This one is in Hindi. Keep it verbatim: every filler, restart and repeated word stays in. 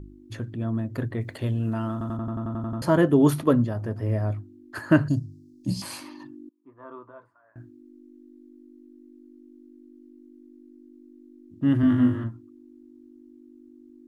छुट्टियों में क्रिकेट खेलना, सारे दोस्त बन जाते थे यार। इधर उधर। हम्म हम्म हम्म, हम्म।